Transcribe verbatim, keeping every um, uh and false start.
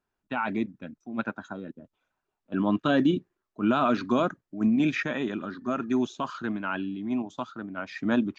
ممتعة جدا فوق ما تتخيل يعني. المنطقة دي كلها أشجار، والنيل شقي الأشجار دي، والصخر من على اليمين وصخر من على الشمال،